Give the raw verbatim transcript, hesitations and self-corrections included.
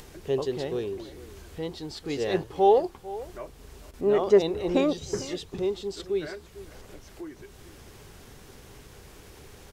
Pinch okay. and squeeze. Pinch and squeeze. Yeah. And pull? No. No, just and, and pinch. You just, just pinch and squeeze.